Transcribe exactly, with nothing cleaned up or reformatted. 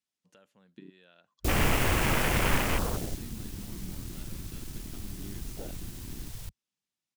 Definitely be uh seem like more and more meta as the coming years that